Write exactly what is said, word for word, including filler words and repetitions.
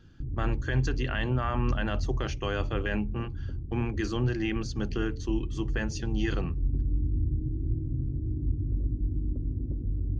Man könnte die Einnahmen einer Zuckersteuer verwenden, um gesunde Lebensmittel zu subventionieren.